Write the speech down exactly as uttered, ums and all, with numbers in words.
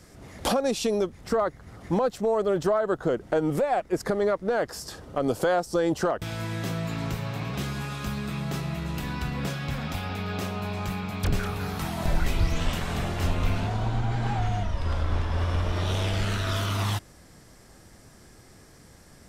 punishing the truck much more than a driver could. And that is coming up next on the Fast Lane Truck.